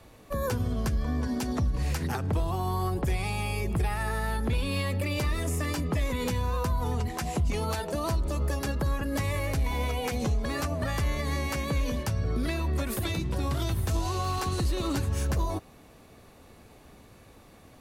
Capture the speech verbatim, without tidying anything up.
Aponte tra minha criança interior e o adulto que me tornei, meu bem, meu perfeito refúgio.